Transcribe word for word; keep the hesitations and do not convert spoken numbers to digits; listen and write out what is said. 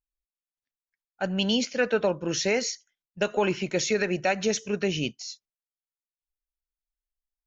Administra tot el procés de qualificació d'habitatges protegits.